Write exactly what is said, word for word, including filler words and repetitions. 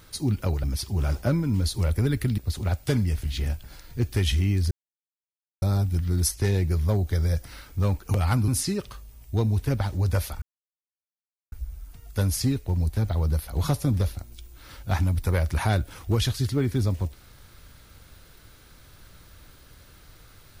المسؤول الأول مسؤول على الأمن، مسؤول على كذلك اللي مسؤول على التنمية في الجهة، التجهيز، الاستاج، الضوء كذا. دونك عنده تنسيق ومتابعة ودفع، تنسيق ومتابعة ودفع، وخاصة الدفع. احنا بطبيعة الحال وشخصية الوالي تري امبورطون.